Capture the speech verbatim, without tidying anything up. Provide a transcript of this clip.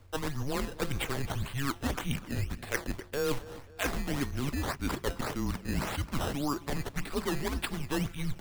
I'm everyone, I've been Transfer here, Lucky and Detective Ev. As you may have noticed, this episode is super short, and it's because I wanted to invite you